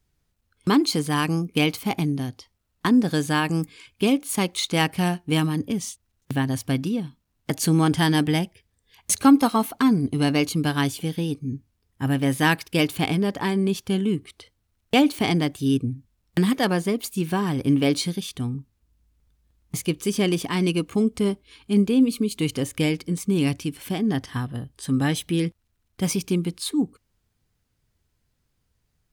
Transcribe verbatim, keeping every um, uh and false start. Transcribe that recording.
Manche sagen, Geld verändert. Andere sagen, Geld zeigt stärker, wer man ist. Wie war das bei dir? Dazu Montana Black: Es kommt darauf an, über welchen Bereich wir reden. Aber wer sagt, Geld verändert einen nicht, der lügt. Geld verändert jeden. Man hat aber selbst die Wahl, in welche Richtung. Es gibt sicherlich einige Punkte, in denen ich mich durch das Geld ins Negative verändert habe. Zum Beispiel, dass ich den Bezug